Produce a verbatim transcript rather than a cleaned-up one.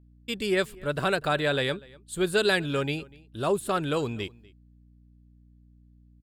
టిటిఎఫ్ ప్రధాన కార్యాలయం స్విట్జర్లాండ్లోని లౌసాన్లో ఉంది.